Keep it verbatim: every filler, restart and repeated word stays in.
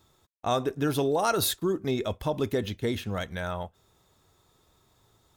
Uh, th- there's a lot of scrutiny of public education right now.